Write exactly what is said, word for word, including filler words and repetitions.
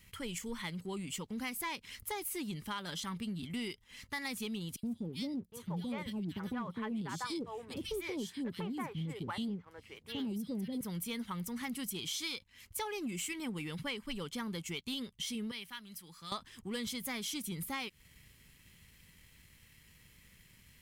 退出韩国羽球公开赛，再次引发了伤病疑虑。但赖洁敏已经否认，强调他与搭档参与是每次是非赛事管理层的决定。云总跟总监黄宗翰就解释，教练与训练委员会会有这样的决定，是因为发明组合无论是在世锦赛